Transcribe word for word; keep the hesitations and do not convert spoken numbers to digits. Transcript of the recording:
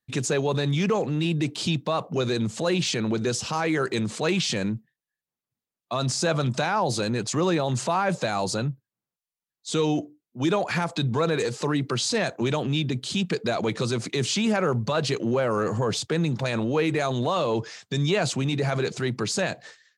You could say, well, then you don't need to keep up with inflation, with this higher inflation on seven thousand. It's really on five thousand. So we don't have to run it at three percent. We don't need to keep it that way. Because if, if she had her budget where her spending plan way down low, then yes, we need to have it at three percent.